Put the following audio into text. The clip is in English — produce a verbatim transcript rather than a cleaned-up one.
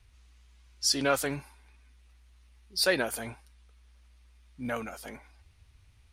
See nothing, say nothing, know nothing.